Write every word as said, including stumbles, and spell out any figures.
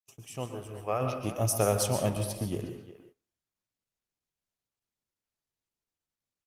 Construction des ouvrages et installations industrielles.